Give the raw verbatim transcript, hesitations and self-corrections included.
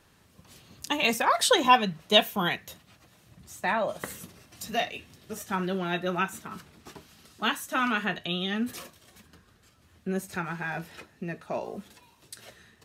Okay, so I actually have a different stylus today. This time than one I did last time. Last time I had Anne, and this time I have Nicole.